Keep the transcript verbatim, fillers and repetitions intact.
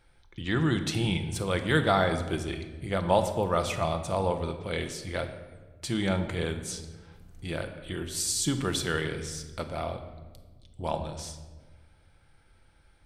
Your routine, so like your guy is busy. You got multiple restaurants all over the place. You got two young kids, yet you're super serious about wellness.